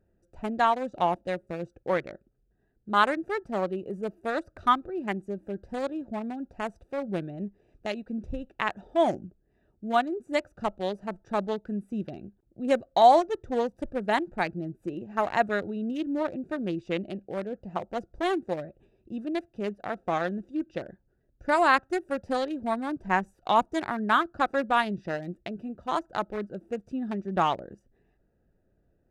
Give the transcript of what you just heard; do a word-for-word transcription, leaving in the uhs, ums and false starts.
ten dollars off their first order. Modern Fertility is the first comprehensive fertility hormone test for women that you can take at home. One in six couples have trouble conceiving. We have all of the tools to prevent pregnancy. However, we need more information in order to help us plan for it, even if kids are far in the future. Proactive fertility hormone tests often are not covered by insurance and can cost upwards of fifteen hundred dollars.